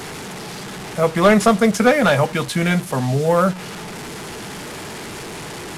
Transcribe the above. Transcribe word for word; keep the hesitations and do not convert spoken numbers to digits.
I hope you learned something today, and I hope you'll tune in for more